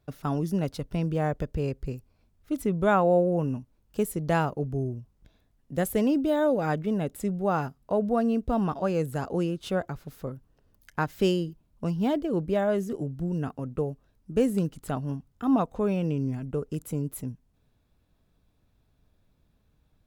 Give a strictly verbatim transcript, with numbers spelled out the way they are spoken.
fan wuzi na chepen biara pepepe fiti bra wo no kesi da obo da sani biara wa adwe na tibu a obo nyimpa ma oyeza oyechir afofor afei ohia de obiara zi obu na odo bezin kita ho ama korean nenuado etintim